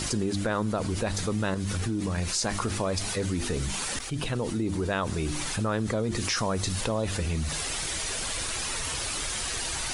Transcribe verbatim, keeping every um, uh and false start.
Destiny is bound up with that of a man for whom I have sacrificed everything. He cannot live without me, and I am going to try to die for him.